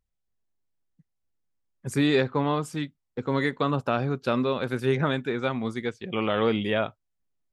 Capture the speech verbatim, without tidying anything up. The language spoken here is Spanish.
Sí, es como si, es como que cuando estabas escuchando específicamente esa música así a lo largo del día,